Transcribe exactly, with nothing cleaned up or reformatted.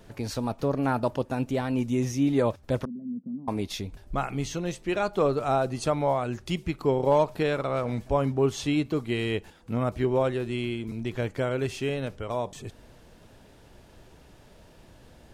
Perché insomma torna dopo tanti anni di esilio per problemi economici. Ma mi sono ispirato a, diciamo, al tipico rocker un po' imbolsito che non ha più voglia di, di calcare le scene, però